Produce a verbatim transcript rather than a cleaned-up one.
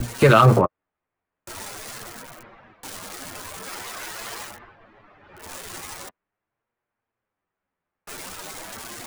けどあんこは。